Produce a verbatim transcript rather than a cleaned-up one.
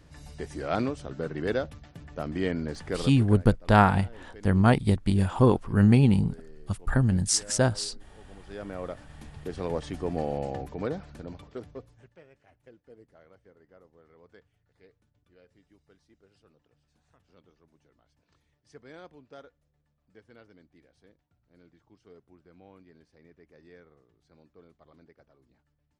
De Ciudadanos, Albert Rivera, también Esquerra. He would but die. There might yet be a hope remaining of permanent success. ¿Cómo se llame ahora? Es algo así como, ¿cómo era? Que no me acuerdo. El P D K. El P D K. Gracias, Ricardo, por el rebote. Es que iba a decir Yuspel sí, pero esos son otros. Esos otros son muchos más. Se podían apuntar decenas de mentiras, ¿eh? En el discurso de Puigdemont y en el sainete que ayer se montó en el Parlamento de Cataluña.